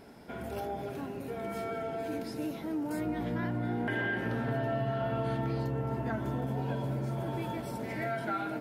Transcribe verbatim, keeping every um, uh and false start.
You see him wearing a hat? The biggest church.